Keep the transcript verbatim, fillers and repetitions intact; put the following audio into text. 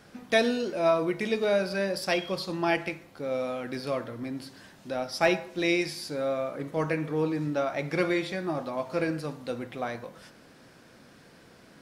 tell uh, vitiligo as a psychosomatic uh, disorder, means the psych plays uh, important role in the aggravation or the occurrence of the vitiligo.